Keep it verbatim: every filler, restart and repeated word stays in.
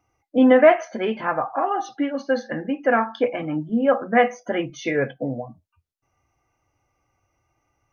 Yn de wedstriid hawwe alle spylsters in wyt rokje en in giel wedstriidshirt oan.